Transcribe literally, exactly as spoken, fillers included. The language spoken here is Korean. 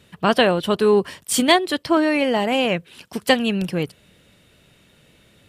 맞아요. 저도 지난주 토요일 날에 국장님 교회